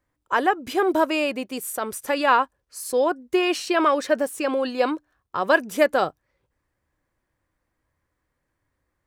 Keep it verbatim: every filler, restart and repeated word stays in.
अलभ्यं भवेदिति संस्थया सोद्देश्यम् औषधस्य मूल्यम् अवर्ध्यत।